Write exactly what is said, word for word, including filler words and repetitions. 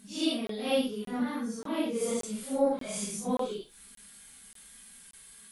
Demon lady, the man's mind is as deformed as his body.